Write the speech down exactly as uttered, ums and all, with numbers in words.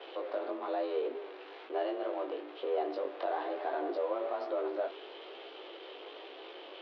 उत्तर तुम्हाला येईल नरेंद्र मोदी हे यांचं उत्तर आहे, कारण जवळपास दोन हजार